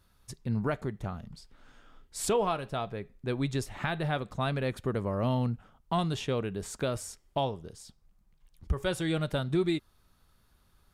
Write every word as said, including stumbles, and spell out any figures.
in record times. So hot a topic that we just had to have a climate expert of our own on the show to discuss all of this. Professor Yonatan Dubey